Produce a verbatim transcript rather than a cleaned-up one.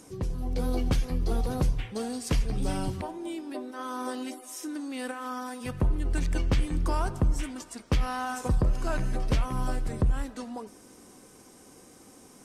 Мы скрываем. Помни имена, лица, номера. Я помню только пин-код, не за мастер-класс. Походка от бедра, это я иду в магазин.